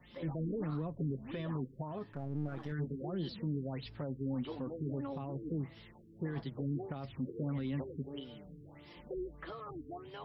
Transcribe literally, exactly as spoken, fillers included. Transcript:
Hello and welcome to Family Talk. I'm uh, Gary Waters, Senior Vice President for Public Policy here at the James Dobson Family Institute.